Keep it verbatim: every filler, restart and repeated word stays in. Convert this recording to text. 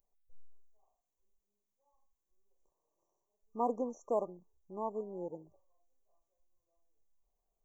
моргенштерн новый мерин